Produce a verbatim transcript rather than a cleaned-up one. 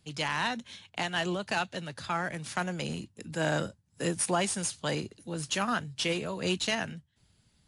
dad, and I look up in the car in front of me, the its license plate was John, J O H N.